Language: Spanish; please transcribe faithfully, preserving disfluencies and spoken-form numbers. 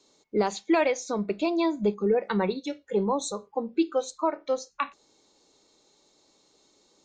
Las flores son pequeñas de color amarillo cremoso con picos cortos, áfidos.